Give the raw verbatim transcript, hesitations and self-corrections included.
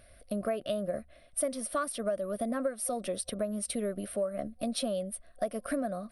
in great anger, sent his foster brother with a number of soldiers to bring his tutor before him, in chains, like a criminal,